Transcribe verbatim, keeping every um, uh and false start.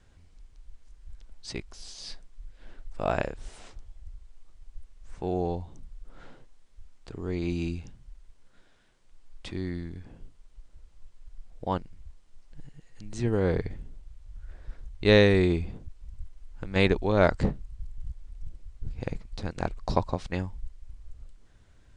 six, five, four, three, two, one, and zero. Yay! I made it work. Okay, I can turn that clock off now.